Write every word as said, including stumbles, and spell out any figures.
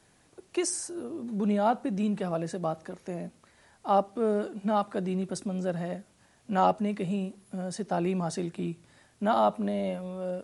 किस बुनियाद पे दीन के हवाले से बात करते हैं आप? ना आपका दीनी पस मंज़र है, ना आपने कहीं से तालीम हासिल की, ना आपने